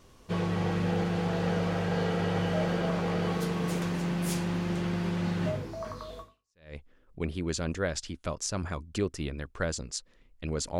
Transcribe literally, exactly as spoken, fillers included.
When he was undressed, he felt somehow guilty in their presence and was almost